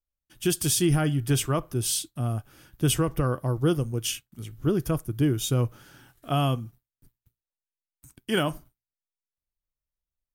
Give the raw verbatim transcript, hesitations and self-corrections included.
just to see how you disrupt this, uh, disrupt our, our rhythm, which is really tough to do. So, um, you know,